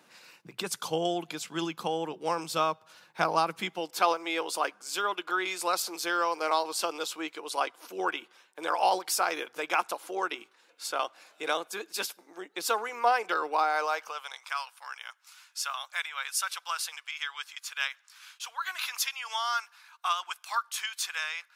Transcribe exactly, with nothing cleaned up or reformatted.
It gets cold, gets really cold, it warms up. Had a lot of people telling me it was like zero degrees, less than zero, and then all of a sudden this week it was like forty, and they're all excited. They got to forty. So, you know, just it's a reminder why I like living in California. So anyway, it's such a blessing to be here with you today. So we're going to continue on uh, with part two today